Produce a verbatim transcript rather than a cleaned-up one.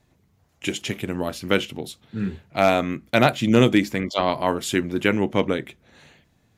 just chicken and rice and vegetables. Mm. Um, and actually, none of these things are, are assumed. The general public